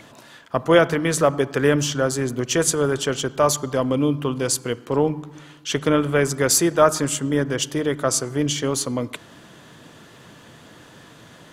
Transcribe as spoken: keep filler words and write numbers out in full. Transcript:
Apoi a trimis la Betleem și le-a zis, duceți-vă de cercetați cu deamănuntul despre prunc și când îl veți găsi, dați-mi și mie de știre ca să vin și eu să mă închin.